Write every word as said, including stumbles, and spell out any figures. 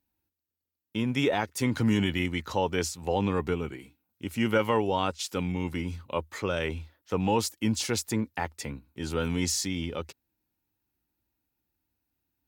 In the acting community, we call this vulnerability. If you've ever watched a movie or play, the most interesting acting is when we see a